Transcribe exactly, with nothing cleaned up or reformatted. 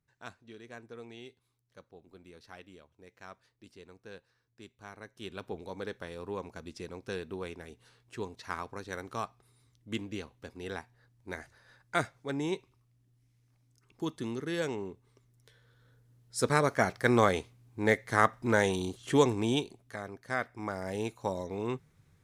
อ่ะอยู่ด้วยกันตรงนี้กับผมคนเดียวชายเดียวนะครับดีเจน้องเตอร์ติดภารกิจแล้วผมก็ไม่ได้ไปร่วมกับดีเจน้องเตอร์ด้วยในช่วงเช้าเพราะฉะนั้นก็บินเดี่ยวแบบนี้แหละนะอ่ะวันนี้พูดถึงเรื่องสภาพอากาศกันหน่อยนะครับในช่วงนี้การคาดหมายของ